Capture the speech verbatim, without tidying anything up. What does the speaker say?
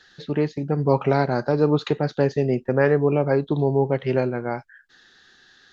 सुरेश एकदम बौखला रहा था जब उसके पास पैसे नहीं थे। मैंने बोला भाई तू मोमो का ठेला लगा।